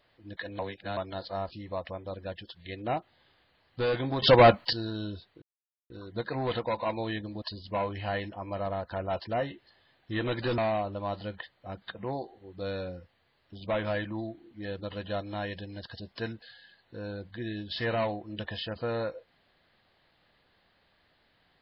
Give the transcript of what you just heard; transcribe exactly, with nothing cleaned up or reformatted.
ንቀናው ዋና ጸሐፊ በአቶ አንዳርጋቸው ጽጌና በግንቦት ሰባት በቅርቡ በተቋቋመው የግንቦት ህዝባዊ ኃይል አመራር አካላት ላይ የመግደላ ለማድረግ አቅዶ በህዝባዊ ኃይሉ የመረጃና የደህንነት ክትትል ሴራው እንደከሸፈ